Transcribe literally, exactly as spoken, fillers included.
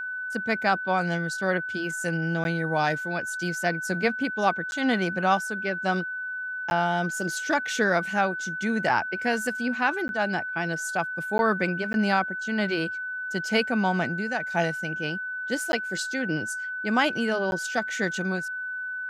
to pick up on the restorative piece and knowing your why from what Steve said. So give people opportunity, but also give them um, some structure of how to do that. Because if you haven't done that kind of stuff before, or been given the opportunity to take a moment and do that kind of thinking, just like for students, you might need a little structure to move